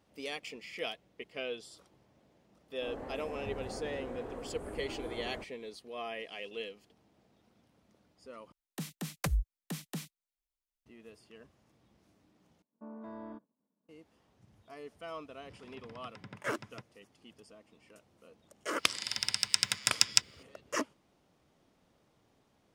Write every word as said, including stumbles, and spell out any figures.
the action shut, because the I don't want anybody saying that the reciprocation of the action is why I lived. So, do this here. I found that I actually need a lot of duct tape to keep this action shut, but